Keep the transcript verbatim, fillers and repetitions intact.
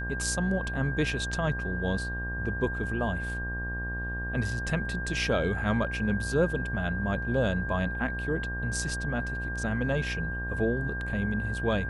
Its somewhat ambitious title was The Book of Life, and it attempted to show how much an observant man might learn by an accurate and systematic examination of all that came in his way.